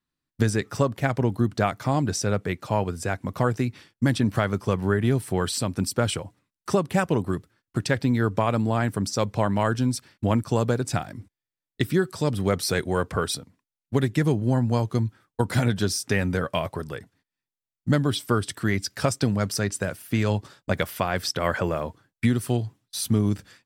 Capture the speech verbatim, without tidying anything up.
Visit club capital group dot com to set up a call with Zach McCarthy. Mention Private Club Radio for something special. Club Capital Group, protecting your bottom line from subpar margins, one club at a time. If your club's website were a person, would it give a warm welcome or kind of just stand there awkwardly? Members First creates custom websites that feel like a five-star hello. Beautiful, smooth,